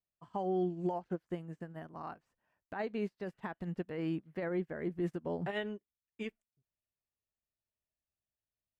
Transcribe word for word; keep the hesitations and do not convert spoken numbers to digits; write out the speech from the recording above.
a whole lot of things in their lives. Babies just happen to be very, very visible. And if